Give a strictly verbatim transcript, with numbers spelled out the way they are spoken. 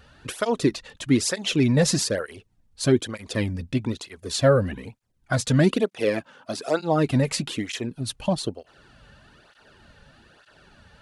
and felt it to be essentially necessary, so to maintain the dignity of the ceremony, as to make it appear as unlike an execution as possible.